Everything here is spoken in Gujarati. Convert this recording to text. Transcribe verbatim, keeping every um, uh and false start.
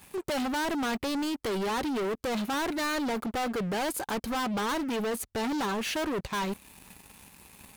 તહેવાર માટેની તૈયારીઓ તહેવારના લગભગ દસ અથવા બાર દિવસ પહેલા શરૂ થાય.